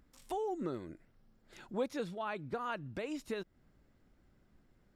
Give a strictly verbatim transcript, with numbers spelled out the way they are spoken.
full moon, which is why God based his